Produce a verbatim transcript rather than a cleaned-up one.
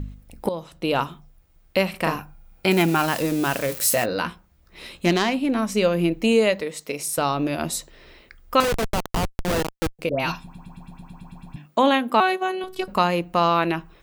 kohtia ehkä enemmällä ymmärryksellä. Ja näihin asioihin tietysti saa myös kaivata apua ja tukea. Olen kaivannut ja kaipaan